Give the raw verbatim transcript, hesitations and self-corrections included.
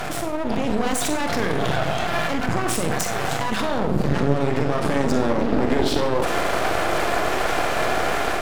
For Big West Record and Perfect at Home. We wanted to give our fans a, a good show.